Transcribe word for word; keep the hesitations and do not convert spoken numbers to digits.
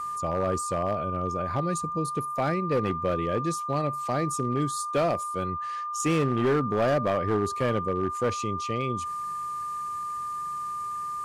That's all I saw, and I was like, how am I supposed to find anybody? I just want to find some new stuff, and seeing your blab out here was kind of a refreshing change.